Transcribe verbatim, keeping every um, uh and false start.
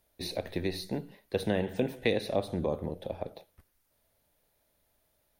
Aktivisten, das nur einen fünf PS Außenbordmotor hat.